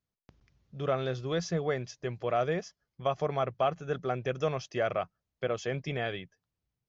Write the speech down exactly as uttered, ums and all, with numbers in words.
Durant les dues següents temporades va formar part del planter donostiarra, però sent inèdit.